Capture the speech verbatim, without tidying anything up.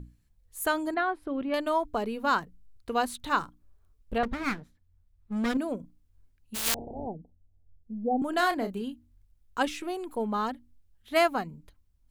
સંજ્ઞા સૂર્યનો પરિવાર ત્વષ્ટા, પ્રભાસ, મનુ, યમરાજ, યમુના નદી, અશ્વિનકુમાર, રેવંત.